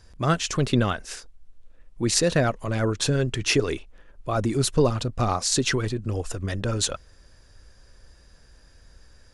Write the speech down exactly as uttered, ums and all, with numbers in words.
March twenty-ninth. We set out on our return to Chile by the Uspallata Pass situated north of Mendoza.